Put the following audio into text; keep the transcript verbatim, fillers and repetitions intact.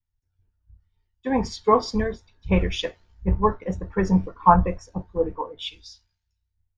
During Stroessner's dictatorship, it worked as the prison for convicts of political issues.